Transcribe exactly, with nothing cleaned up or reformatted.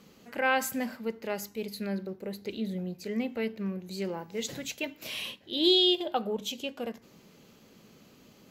красных. В этот раз перец у нас был просто изумительный, поэтому взяла две штучки. И огурчики короткие.